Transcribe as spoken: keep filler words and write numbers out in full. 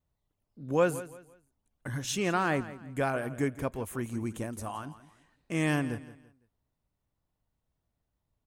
was she and I got a good couple of freaky weekends on, and